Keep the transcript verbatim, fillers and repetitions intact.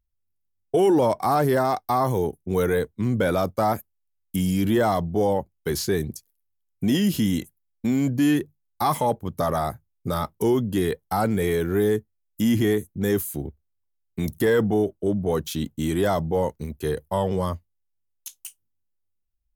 ụlọ ahịa ahụ nwere mbelata iri abụọ pasentị n'ihi ndị ahọpụtara n'oge a na-ere ihe n'efu nke bụ ụbọchị iri abụọ nke ọnwa